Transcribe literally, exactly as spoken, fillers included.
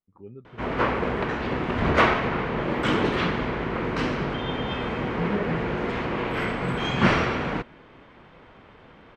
gegründet.